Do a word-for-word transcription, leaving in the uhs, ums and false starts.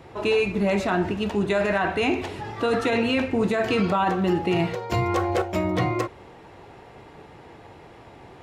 के ग्रह शांति की पूजा कराते हैं। तो चलिए पूजा के बाद मिलते हैं।